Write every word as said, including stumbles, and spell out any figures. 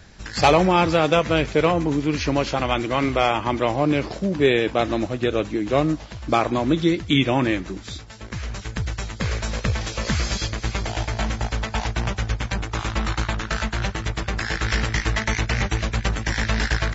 سلام و عرض ادب و احترام به حضور شما شنوندگان و همراهان خوب برنامه‌های رادیو ایران، برنامه ایران امروز.